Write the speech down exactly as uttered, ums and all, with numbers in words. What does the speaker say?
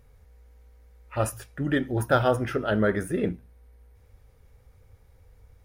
Hast du den Osterhasen schon einmal gesehen?